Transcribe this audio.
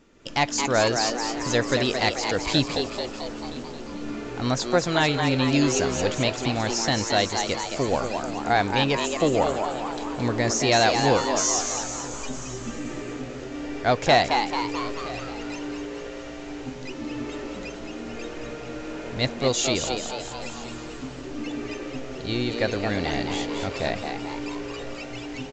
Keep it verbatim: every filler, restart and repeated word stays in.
extras, because they're for the extra people. Unless, of course, I'm not even gonna use them, which makes more sense. I just get four. Alright, I'm gonna get four. And we're gonna see how that works. Okay. Mithril Shield. You, you've got the Rune Edge. Okay.